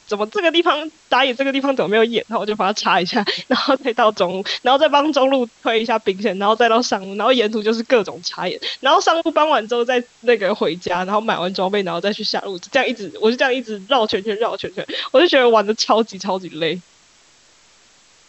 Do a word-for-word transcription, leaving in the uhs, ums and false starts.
怎么这个地方打野这个地方怎么没有演，然后我就把它插一下，然后再到中路，然后再帮中路推一下兵线，然后再到上路，然后沿途就是各种插眼，然后上路帮完之后再那个回家，然后买完装备，然后再去下路，这样一直我就这样一直绕圈圈绕圈圈，我就觉得玩的超级超级累。